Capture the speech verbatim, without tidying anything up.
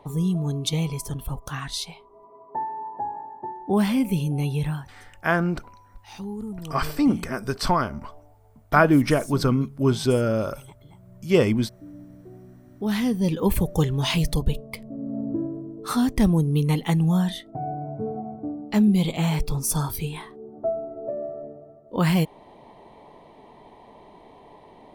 عظيم جالس فوق عرشه، وهذه النيرات. And I think at the time, Badu Jack was a was uh, yeah he was. وهذا الأفق المحيط بك خاتم من الأنوار أم مرآة صافية؟ وهذا